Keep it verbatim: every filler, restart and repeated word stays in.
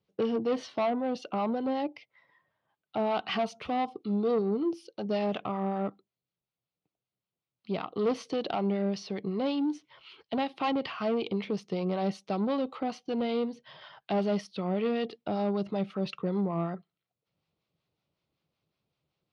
uh, this farmer's almanac uh, has twelve moons that are yeah, listed under certain names, and I find it highly interesting. And I stumbled across the names as I started uh, with my first grimoire.